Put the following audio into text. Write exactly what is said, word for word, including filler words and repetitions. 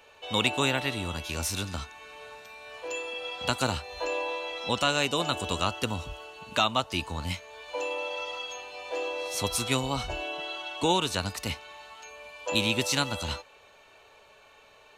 乗り越えられるような気がするんだ。だから、お互いどんなことがあっても頑張っていこうね。卒業はゴールじゃなくて入り口なんだから。